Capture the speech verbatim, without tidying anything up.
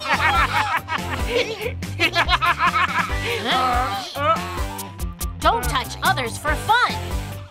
Don't touch others for fun.